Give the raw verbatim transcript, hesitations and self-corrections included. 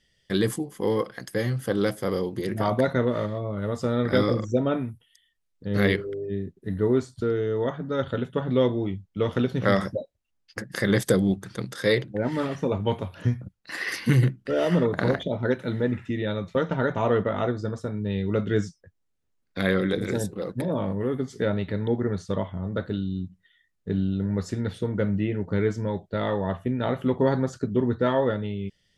كلفه فهو انت فاهم فاللفه بقى وبيرجع وكده. بعدك بقى اه يعني مثلا انا رجعت اه. بالزمن، ايوه. إيه، اتجوزت واحده، خلفت واحد اللي هو ابوي اللي هو خلفني في اه. المستقبل. خلفت ابوك انت متخيل؟ يا عم انا اصلا لخبطه. يا عم انا ما آه. بتفرجش على حاجات الماني كتير، يعني انا اتفرجت على حاجات عربي بقى، عارف زي مثلا ولاد رزق. ايوه ولاد مثلا رزق بقى وكده. اه ولاد رزق يعني كان مجرم الصراحه. عندك ال- الممثلين نفسهم جامدين وكاريزما وبتاع، وعارفين، عارف لو كل واحد ماسك الدور بتاعه يعني.